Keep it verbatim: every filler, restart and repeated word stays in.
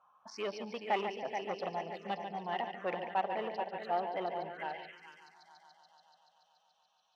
Los sindicalistas y los hermanos McNamara fueron parte de los acusados del atentado.